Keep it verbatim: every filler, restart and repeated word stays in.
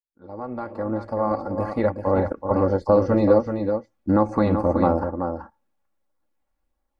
La banda, que aún estaba de gira por, por los Estados Unidos, no fue informada.